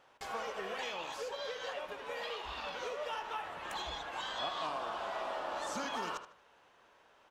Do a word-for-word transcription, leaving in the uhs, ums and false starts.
for the rails. Uh-oh. Ziggler.